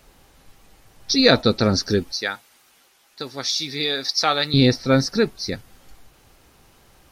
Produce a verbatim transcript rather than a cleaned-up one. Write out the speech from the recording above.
Czyja to transkrypcja? To właściwie wcale nie jest transkrypcja.